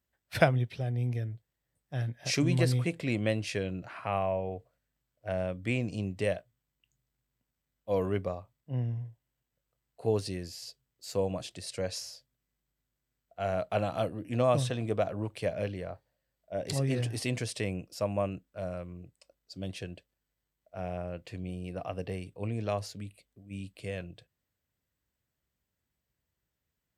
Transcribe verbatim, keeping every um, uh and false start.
family planning and and should we money. Just quickly mention how uh, being in debt or riba mm. causes so much distress. Uh, and I, I, you know, I was oh. telling you about Ruqya earlier. Uh, it's, oh, yeah. in, it's interesting. Someone um, mentioned uh, to me the other day, only last week weekend,